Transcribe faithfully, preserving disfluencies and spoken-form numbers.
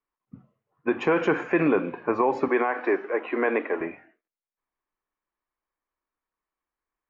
The Church of Finland has also been active ecumenically.